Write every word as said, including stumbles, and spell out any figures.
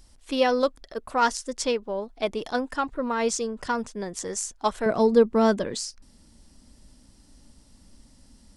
Thea looked across the table at the uncompromising countenances of her older brothers.